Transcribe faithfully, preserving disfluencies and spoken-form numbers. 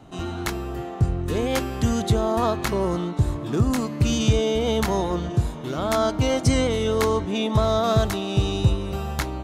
একটু যখন লুকিয়ে মন লাগে যে অভিমানী